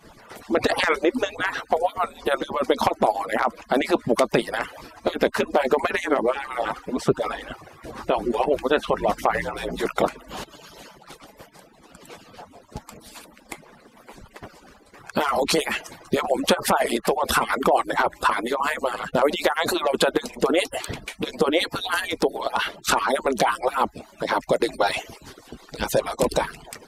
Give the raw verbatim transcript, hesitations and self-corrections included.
มันจะแอนนิดนึงนะเพราะว่ามันอย่าลืมมันเป็นข้อต่อนะครับอันนี้คือปกตินะแต่ขึ้นไปก็ไม่ได้แบบว่ารู้สึกอะไรนะแต่หัวผมก็จะชนหลอดไฟกันเลยหยุดก่อนอ่าโอเคเดี๋ยวผมจะใส่ตัวฐานก่อนนะครับฐานที่เขาให้มาแล้ววิธีการก็คือเราจะดึงตัวนี้ดึงตัวนี้เพื่อให้ตัวขามันกลางราบนะครับก็ดึงไปเสร็จแล้วก็กาง